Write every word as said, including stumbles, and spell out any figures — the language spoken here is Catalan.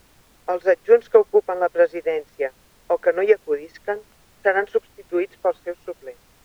Els adjunts que ocupen la presidència o que no hi acudisquen seran substituïts pels seus suplents.